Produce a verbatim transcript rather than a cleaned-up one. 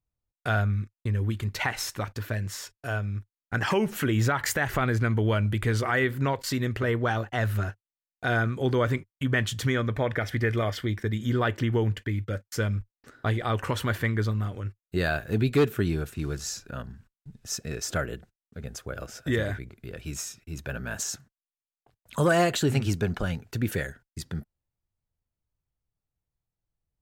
um, you know, we can test that defence. Um, and hopefully Zach Stefan is number one, because I have not seen him play well ever. Um, although I think you mentioned to me on the podcast we did last week that he, he likely won't be, but um, I, I'll cross my fingers on that one. Yeah, it'd be good for you if he was um, started against Wales. I yeah, be, yeah, he's he's been a mess. Although I actually think he's been playing. To be fair, he's been